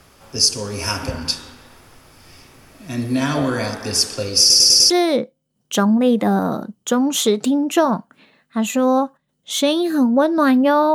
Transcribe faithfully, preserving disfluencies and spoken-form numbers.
the story happened. And now we're at this place. 是中立的忠实听众，他说声音很温暖哟。